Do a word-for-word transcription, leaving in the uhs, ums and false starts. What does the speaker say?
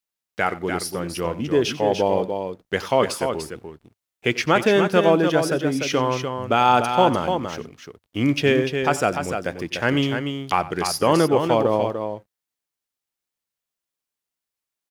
در گلستان جاوید عشق‌آباد به خاک سپردیم. حکمت انتقال جسد ایشان بعدها معلوم شد. اینکه پس از مدت کمی قبرستان بخارا